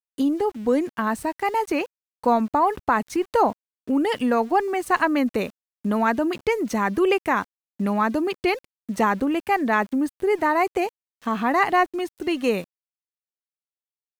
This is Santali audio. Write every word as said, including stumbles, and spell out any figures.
ᱤᱧ ᱫᱚ ᱵᱟᱹᱧ ᱟᱸᱥ ᱟᱠᱟᱱᱟ ᱡᱮ ᱠᱚᱢᱯᱟᱣᱩᱱᱰ ᱯᱟᱹᱪᱤᱨ ᱫᱚ ᱩᱱᱟᱹᱜ ᱞᱚᱜᱚᱱ ᱢᱮᱥᱟᱜᱼᱟ ᱢᱮᱱᱛᱮ ᱾ ᱱᱚᱶᱟ ᱫᱚ ᱢᱤᱫᱴᱟᱝ ᱡᱟᱹᱫᱩ ᱞᱮᱠᱟ ! ᱱᱚᱶᱟ ᱫᱚ ᱢᱤᱫᱴᱟᱝ ᱡᱟᱹᱫᱩ ᱞᱮᱠᱟᱱ ᱨᱟᱡᱽᱢᱤᱥᱛᱨᱤ ᱫᱟᱨᱟᱭᱛᱮ ᱦᱟᱦᱟᱲᱟᱜ ᱨᱟᱡᱽᱢᱤᱥᱛᱨᱤ ᱜᱮ ᱾